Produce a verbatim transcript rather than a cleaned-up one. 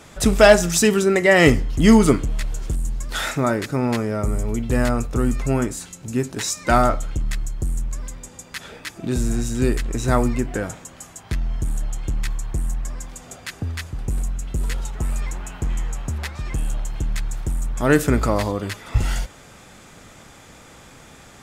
Two fastest receivers in the game. Use them. Like, come on, y'all, man. We down three points. Get the stop. This is, this is it. This is how we get there. Oh, they finna call holding.